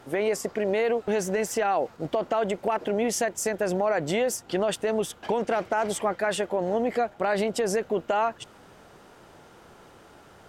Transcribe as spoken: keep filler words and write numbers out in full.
vem esse primeiro residencial, um total de quatro mil e setecentas moradias que nós temos contratados com a Caixa Econômica para a gente executar.